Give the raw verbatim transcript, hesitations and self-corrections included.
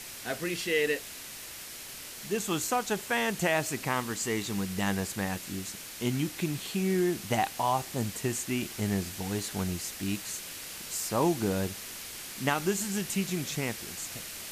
I appreciate it. This was such a fantastic conversation with Dennis Matthews, and you can hear that authenticity in his voice when he speaks. So good. Now, this is a Teaching Champions tip.